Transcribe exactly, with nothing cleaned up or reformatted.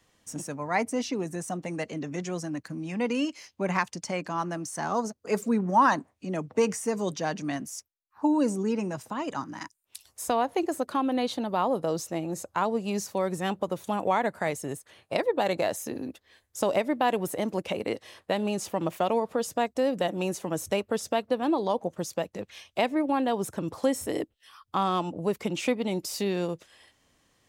It's a civil rights issue. Is this something that individuals in the community would have to take on themselves? If we want, you know, big civil judgments, who is leading the fight on that? So I think it's a combination of all of those things. I would use, for example, the Flint water crisis. Everybody got sued. So everybody was implicated. That means from a federal perspective, that means from a state perspective and a local perspective. Everyone that was complicit um, with contributing to